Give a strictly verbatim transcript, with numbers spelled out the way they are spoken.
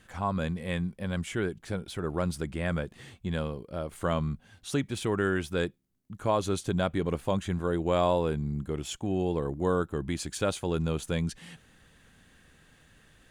common, and, and I'm sure it sort of runs the gamut, you know, uh, from sleep disorders that cause us to not be able to function very well and go to school or work or be successful in those things.